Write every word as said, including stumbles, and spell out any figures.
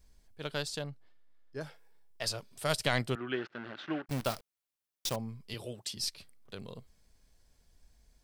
Peter Christian. Ja. Altså, første gang, du, du læste den her, slog den der som erotisk på den måde?